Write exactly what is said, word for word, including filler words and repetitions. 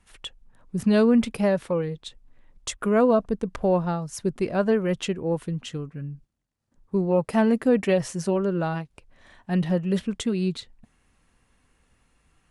with no one to care for it, to grow up at the poorhouse with the other wretched orphan children, who wore calico dresses all alike and had little to eat